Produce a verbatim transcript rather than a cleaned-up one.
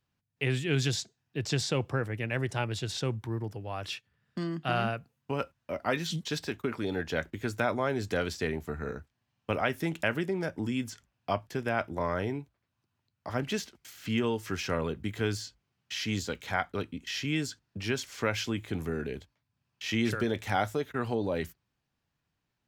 it was, it was just, it's just so perfect. And every time it's just so brutal to watch. Mm-hmm. Uh, but I just, just to quickly interject, because that line is devastating for her. But I think everything that leads up to that line, I just feel for Charlotte, because she's a cat, like she is just freshly converted. She's sure. been a Catholic her whole life.